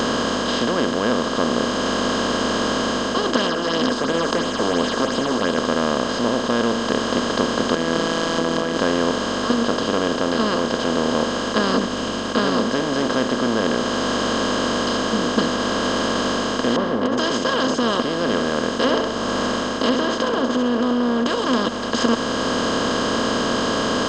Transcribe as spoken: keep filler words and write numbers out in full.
白いもやがかかるのよ。でそれは結構死活問題だから、スマホ変えろって TikTok というこの媒体をちゃんと広めるために俺たちの動画を、でも全然変えてくんないのよ。えマジでそしたらさ、気になるよねあれ。ええそしたらそれあの寮のスマ